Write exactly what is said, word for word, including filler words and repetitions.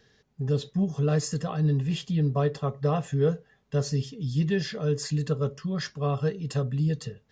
Das Buch leistete einen wichtigen Beitrag dafür, dass sich Jiddisch als Literatursprache etablierte.